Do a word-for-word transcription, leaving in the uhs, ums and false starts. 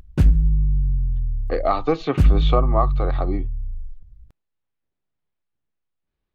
هتصرف في شرم اكتر يا حبيبي.